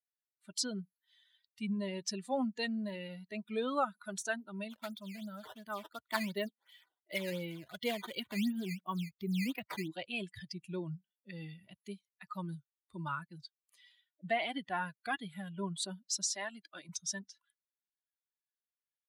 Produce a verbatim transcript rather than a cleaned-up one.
for tiden. Din øh, telefon, den, øh, den gløder konstant, og mailkontoen, den er også, der er også godt gang i den. Øh, og det er altså efter nyheden om det negative realkreditlån, øh, at det er kommet på markedet. Hvad er det, der gør det her lån så, så særligt og interessant?